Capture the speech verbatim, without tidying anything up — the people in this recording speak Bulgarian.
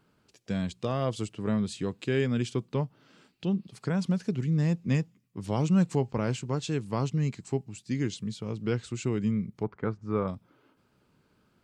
те неща, в същото време да си окей, нали, защото то, то в крайна сметка дори не е, не е важно е какво правиш, обаче е важно и какво постигаш. В смисъл, аз бях слушал един подкаст за